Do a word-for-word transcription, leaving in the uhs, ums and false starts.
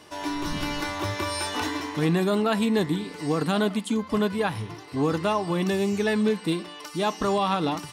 वैनगंगा ही नदी वर्धा नदीची उपनदी आहे. वर्धा वैनगंगेला मिळते. या प्रवाहाला